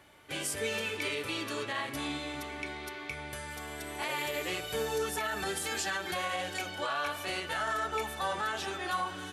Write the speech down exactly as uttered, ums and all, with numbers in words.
Biscuit et rideaux d'Annie. Elle épousa Monsieur Gimblette, coiffé d'un beau fromage blanc.